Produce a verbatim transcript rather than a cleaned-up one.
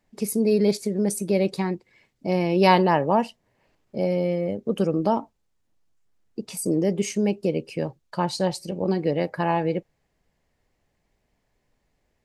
İkisinde iyileştirilmesi gereken e, yerler var. E, bu durumda ikisini de düşünmek gerekiyor. Karşılaştırıp ona göre karar verip